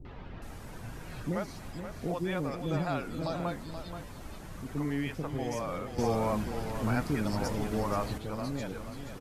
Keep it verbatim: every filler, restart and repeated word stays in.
Men, och det, det här, man, man, man kommer ju visa på, på, på de här hemsidorna och våra sociala medier.